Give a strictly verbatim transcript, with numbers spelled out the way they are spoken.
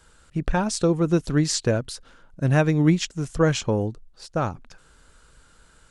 He passed over the three steps, and having reached the threshold, stopped.